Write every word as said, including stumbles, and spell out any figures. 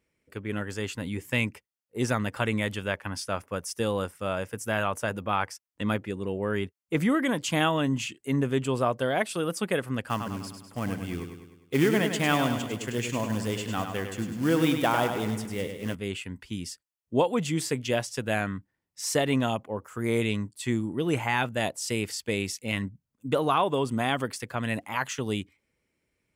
It could be an organization that you think is on the cutting edge of that kind of stuff, but still, if uh, if it's that outside the box, they might be a little worried. If you were going to challenge individuals out there, actually, let's look at it from the company's point of view. If you're going to challenge a traditional organization out there to really dive into the innovation piece, what would you suggest to them setting up or creating to really have that safe space and allow those mavericks to come in and actually